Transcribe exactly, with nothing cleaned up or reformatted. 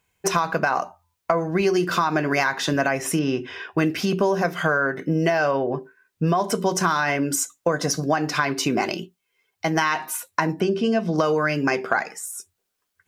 talk about a really common reaction that I see when people have heard no multiple times or just one time too many. And that's, I'm thinking of lowering my price.